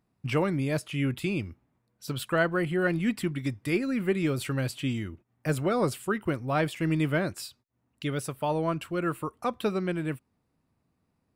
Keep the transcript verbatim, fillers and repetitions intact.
Join the S G U team. Subscribe right here on YouTube to get daily videos from S G U, as well as frequent live streaming events. Give us a follow on Twitter for up-to-the-minute information.